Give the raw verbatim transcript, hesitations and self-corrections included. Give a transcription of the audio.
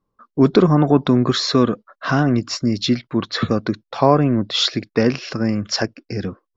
Өдөр хоногууд өнгөрсөөр хаан эзний жил бүр зохиодог тоорын үдэшлэг, дарилгын цаг ирэв.